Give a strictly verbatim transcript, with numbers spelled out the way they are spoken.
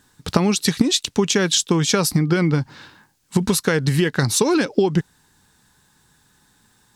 Потому что технически получается, что сейчас Nintendo выпускает две консоли, обе